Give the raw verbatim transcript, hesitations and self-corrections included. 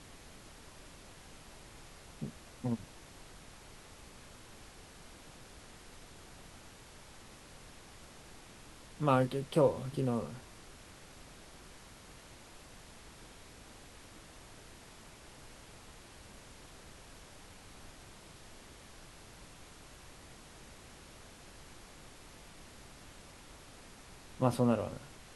うん。まあ、け今日、昨日、まあそうなるわな。